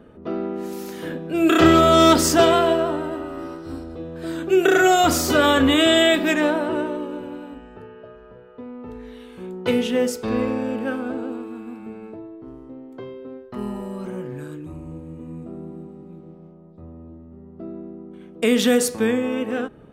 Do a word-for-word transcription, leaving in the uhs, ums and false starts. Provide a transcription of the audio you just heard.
Rosa, rosa negra, ella espera por la luz, ella espera.